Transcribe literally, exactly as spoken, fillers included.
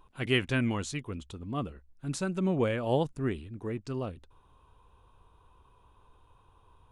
I gave ten more sequins to the mother, and sent them away all three in great delight.